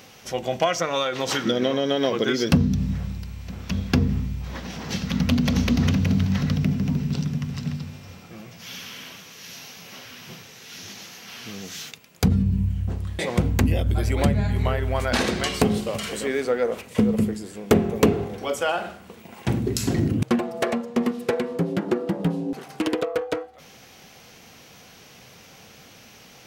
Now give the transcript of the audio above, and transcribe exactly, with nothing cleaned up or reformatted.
For comparsa no, no sirve. No, no, no, no, no, but this, even. Yeah, because you might you might want to make some stuff. You see this? I gotta I gotta fix this. What's that?